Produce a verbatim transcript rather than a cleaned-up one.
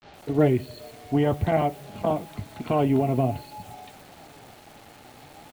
the race. We are proud to call, to call you one of us.